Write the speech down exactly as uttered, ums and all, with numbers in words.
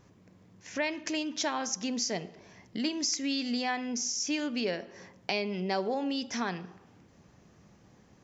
Franklin Charles Gimson, Lim Swee Lian Sylvia, and Naomi Tan.